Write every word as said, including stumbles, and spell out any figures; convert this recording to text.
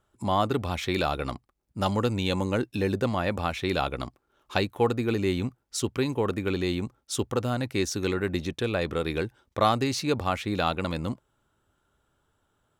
മാതൃഭാഷയിലാകണം. നമ്മുടെ നിയമങ്ങൾ ലളിതമായ ഭാഷയിലാകണം. ഹൈക്കോടതികളിലെയും സുപ്രീം കോടതികളിലെയും സുപ്രധാന കേസുകളുടെ ഡിജിറ്റൽ ലൈബ്രറികൾ പ്രാദേശിക ഭാഷയിലാകണമെന്നും